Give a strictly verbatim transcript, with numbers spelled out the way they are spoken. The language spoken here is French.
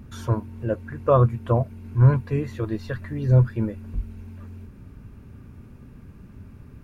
sont, la plupart du temps, montés sur des circuits imprimés.